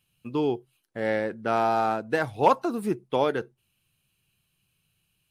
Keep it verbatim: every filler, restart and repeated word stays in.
do, é, da derrota do Vitória